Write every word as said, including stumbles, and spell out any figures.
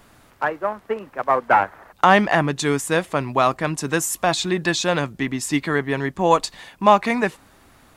I don't think about that. I'm Emma Joseph, and welcome to this special edition of B B C Caribbean Report, marking the